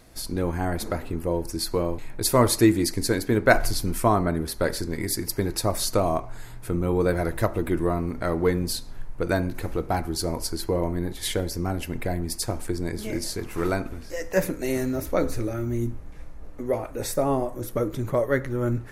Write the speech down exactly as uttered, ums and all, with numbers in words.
It's Neil Harris back involved as well. As far as Stevie is concerned, it's been a baptism of fire in many respects, isn't it? It's, it's been a tough start for Millwall. They've had a couple of good run uh, wins, but then a couple of bad results as well. I mean, it just shows the management game is tough, isn't it? It's, yeah. it's, it's relentless. Yeah, definitely. And I spoke to Lomi right at the start. I spoke to him quite regular, and